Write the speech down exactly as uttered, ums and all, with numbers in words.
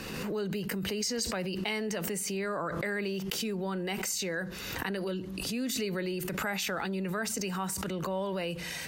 will be completed by the end of this year or early Q one next year, and it will hugely relieve the pressure on University Hospital Galway